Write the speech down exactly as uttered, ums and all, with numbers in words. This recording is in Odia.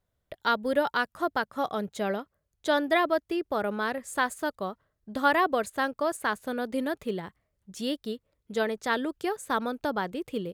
ଆବୁର ଆଖପାଖ ଅଞ୍ଚଳ ଚନ୍ଦ୍ରାବତୀ ପରମାର ଶାସକ ଧରାବର୍ଷାଙ୍କ ଶାସନଧୀନ ଥିଲା, ଯିଏକି ଜଣେ ଚାଲୁକ୍ୟ ସାମନ୍ତବାଦୀ ଥିଲେ ।